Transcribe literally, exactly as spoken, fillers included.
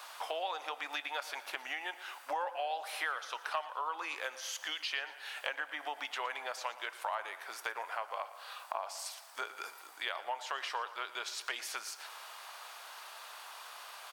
Cole, and he'll be leading us in communion. We're all here, so come early and scooch in. Enderby will be joining us on Good Friday because they don't have a, a the, the, yeah, long story short, the, the space is